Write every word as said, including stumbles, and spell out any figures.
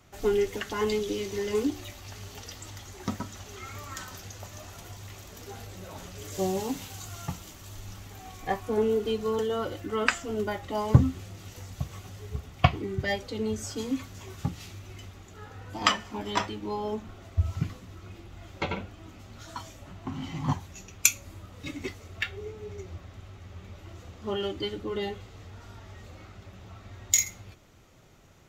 পনিরটা পানি দিয়ে দিলাম তো এখন দিব হলো রসুন বাটা বাইটে নিচ্ছি তারপরে দিব হলুদের গুঁড়া